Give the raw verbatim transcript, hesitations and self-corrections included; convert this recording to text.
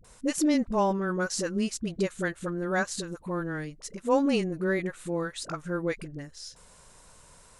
This Min-Palmer must at least be different from the rest of the Cornroids, if only in the greater force of her wickedness.